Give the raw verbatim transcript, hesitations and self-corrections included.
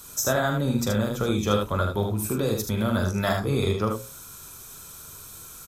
بستر امن اینترنت را ایجاد کند با حصول اطمینان از نحوه اجرا